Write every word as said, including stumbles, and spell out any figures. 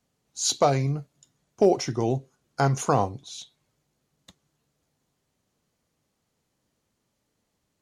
Spain, Portugal and France.